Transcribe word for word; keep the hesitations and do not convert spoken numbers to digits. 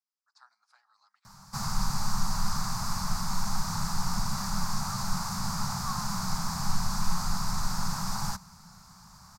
returning the favor and let me go.